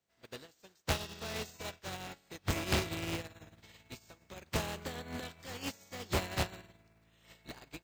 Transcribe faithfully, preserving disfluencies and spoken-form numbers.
Madalas ang tambay sa cafeteria, isang barkada na kaisaya, laging